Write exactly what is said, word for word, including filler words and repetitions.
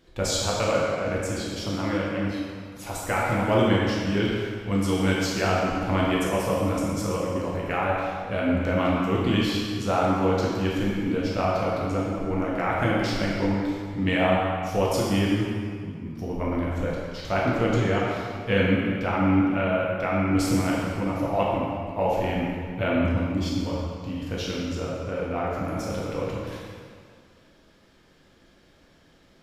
Das hat aber letztlich schon lange eigentlich fast gar keine Rolle mehr gespielt und somit ja, kann man die jetzt auslaufen lassen, ist aber irgendwie auch egal. Ähm, wenn man wirklich sagen wollte, wir finden, der Staat hat in Sachen Corona gar keine Beschränkungen mehr vorzugeben, worüber man ja vielleicht streiten könnte, ja, ähm, dann, äh, dann müsste man halt die Corona-Verordnung aufheben ähm, und nicht nur die Feststellung dieser äh, Lage von ernsthaft Bedeutung.